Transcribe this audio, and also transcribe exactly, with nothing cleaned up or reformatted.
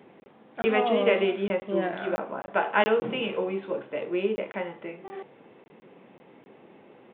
eventually that lady has to yeah. give up what. But I don't think it always works that way, that kind of thing.